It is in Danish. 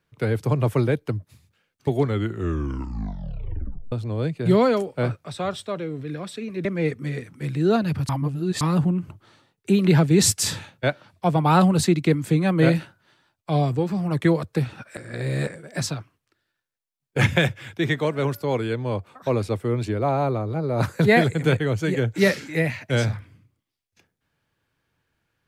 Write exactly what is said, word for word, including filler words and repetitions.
der efterhånden har forladt dem på grund af det. Øh. Og sådan noget, ikke? Ja. Jo, jo, ja. og, og så står det jo vel også egentlig det med, med, med lederne af partiet, og ved, hvor meget hun egentlig har vidst, ja. og hvor meget hun har set igennem fingre med, ja. og hvorfor hun har gjort det. Øh, altså... det kan godt være, hun står derhjemme og holder sig førende og siger, la, la, la, la. Ja, det er også, ikke? Ja, ja, ja, altså... Ja.